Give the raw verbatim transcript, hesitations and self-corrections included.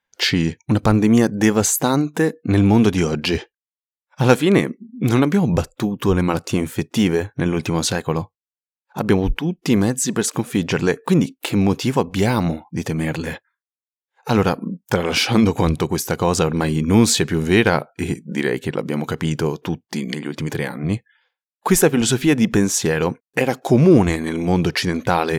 C. Una pandemia devastante nel mondo di oggi. Alla fine non abbiamo battuto le malattie infettive nell'ultimo secolo. Abbiamo tutti i mezzi per sconfiggerle, quindi che motivo abbiamo di temerle? Allora, tralasciando quanto questa cosa ormai non sia più vera, e direi che l'abbiamo capito tutti negli ultimi tre anni, questa filosofia di pensiero era comune nel mondo occidentale